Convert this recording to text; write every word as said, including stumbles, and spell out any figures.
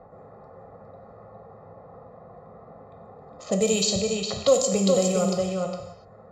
Соберись, соберись. Кто тебе не дает?